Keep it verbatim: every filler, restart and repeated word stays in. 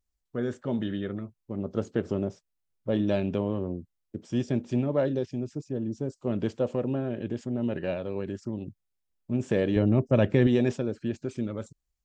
puedes convivir, ¿no? Con otras personas bailando. Pues sí, dicen, si no bailas, si no socializas con, de esta forma, eres un amargado o eres un, un serio, ¿no? ¿Para qué vienes a las fiestas si no vas?